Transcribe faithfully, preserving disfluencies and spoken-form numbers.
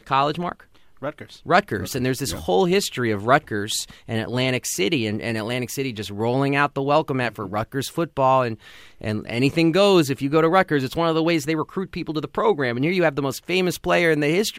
college, Mark? Rutgers. Rutgers. Rutgers. And there's this yeah. whole history of Rutgers and Atlantic City, and, and Atlantic City just rolling out the welcome mat for Rutgers football, and, and anything goes if you go to Rutgers. It's one of the ways they recruit people to the program. And here you have the most famous player in the history